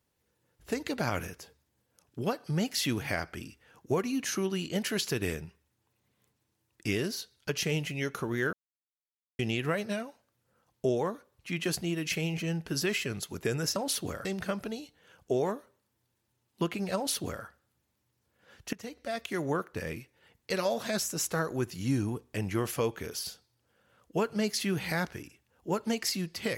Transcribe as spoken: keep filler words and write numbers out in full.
Think about it. What makes you happy? What are you truly interested in? Is a change in your career what you need right now? Or do you just need a change in positions within this elsewhere, same company, or looking elsewhere? To take back your workday, it all has to start with you and your focus. What makes you happy? What makes you tick?